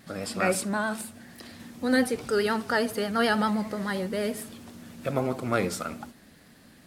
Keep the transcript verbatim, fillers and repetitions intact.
お願いします。お願いします。同じくよんかい生の山本真由です。山本真由さん、